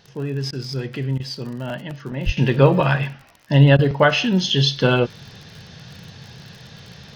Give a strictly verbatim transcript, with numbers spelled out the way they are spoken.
hopefully this is uh, giving you some uh, information to go by. Any other questions? Just uh,